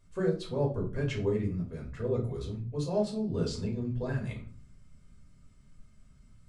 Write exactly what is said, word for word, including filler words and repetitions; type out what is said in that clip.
Fritz, while perpetuating the ventriloquism, was also listening and planning.